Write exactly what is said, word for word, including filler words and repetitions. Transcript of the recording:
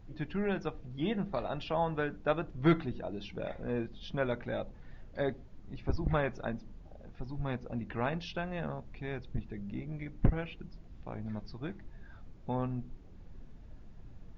die Tutorials auf jeden Fall anschauen, weil da wird wirklich alles schwer, äh, schnell erklärt. Äh, ich versuche mal jetzt eins, versuche mal jetzt an die Grindstange. Okay, jetzt bin ich dagegen geprescht. Jetzt fahre ich nochmal zurück und